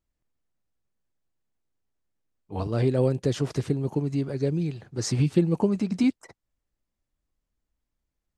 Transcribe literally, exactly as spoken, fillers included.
والله لو انت شفت فيلم كوميدي يبقى جميل، بس في فيلم كوميدي جديد.